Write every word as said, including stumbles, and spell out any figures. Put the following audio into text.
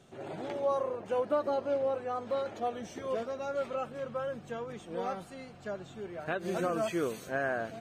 Bu var Cevdet abi var yanında çalışıyor. Cevdet abi bırakıyor benim çavuş. Bu hepsi çalışıyor yani. Hepsi çalışıyor. He.